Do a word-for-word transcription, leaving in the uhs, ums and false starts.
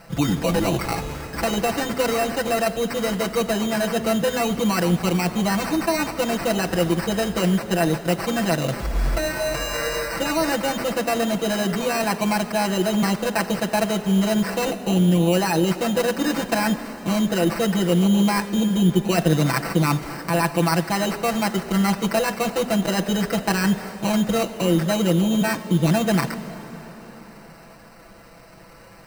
Pulpo de lonja. Salutacions cordials per l'hora Puig des de Copelina des de compte en l'última hora informativa. No sense abans conèixer la predicció del temps per a les pròximes hores. Segons l'Agència Estatal de Meteorologia, a la comarca del Vell Maestret aquesta tarda tindrem sol ennuvolat. Les temperatures estaran entre el setze de mínima i vint-i-quatre de màxima. A la comarca dels Ports mateix pronòstic a la costa i temperatures que estaran entre els deu de mínima i dinou de màxima.